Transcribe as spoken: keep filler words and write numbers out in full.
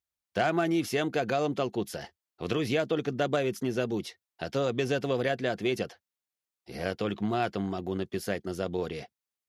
Там они всем кагалам толкутся. В друзья только добавить не забудь, а то без этого вряд ли ответят. Я только матом могу написать на заборе.